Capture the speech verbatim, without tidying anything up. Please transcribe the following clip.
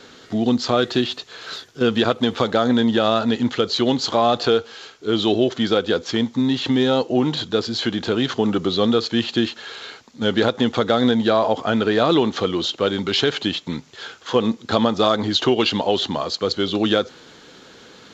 Spuren zeitigt. Wir hatten im vergangenen Jahr eine Inflationsrate so hoch wie seit Jahrzehnten nicht mehr. Und, das ist für die Tarifrunde besonders wichtig, wir hatten im vergangenen Jahr auch einen Reallohnverlust bei den Beschäftigten von, kann man sagen, historischem Ausmaß, was wir so ja